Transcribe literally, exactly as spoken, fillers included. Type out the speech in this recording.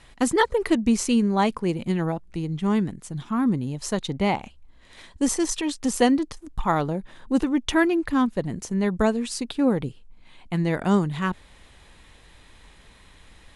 As nothing could be seen likely to interrupt the enjoyments and harmony of such a day, the sisters descended to the parlor with a returning confidence in their brother's security and their own happiness.